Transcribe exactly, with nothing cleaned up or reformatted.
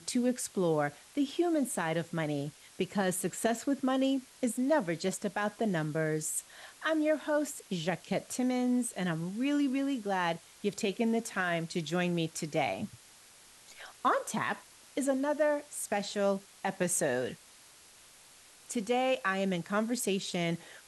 to explore the human side of money, because success with money is never just about the numbers. I'm your host, Jacquette Timmons, and I'm really, really glad you've taken the time to join me today. On tap is another special episode. Today, I am in conversation